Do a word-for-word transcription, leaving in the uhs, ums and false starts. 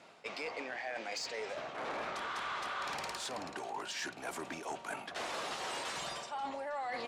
They get in your head and they stay there. Some doors should never be opened. Tom, where are you?